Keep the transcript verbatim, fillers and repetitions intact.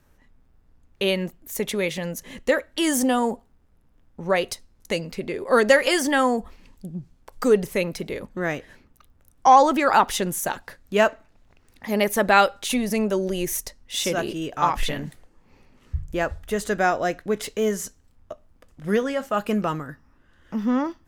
in situations. There is no right thing to do, or there is no good thing to do. Right. All of your options suck. Yep. And it's about choosing the least shitty Sucky option. option. Yep. Just about like, which is really a fucking bummer. Mm-hmm.